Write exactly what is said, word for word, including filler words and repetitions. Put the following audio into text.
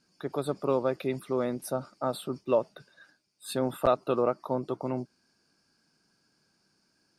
Che cosa prova e che influenza ha sul plot? Se un fatto lo racconto con un